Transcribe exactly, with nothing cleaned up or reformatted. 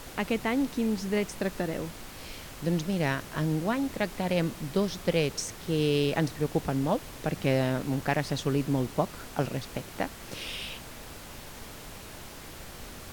Aquest any quins drets tractareu? Doncs mira, enguany tractarem dos drets que ens preocupen molt perquè encara s'ha assolit molt poc al respecte.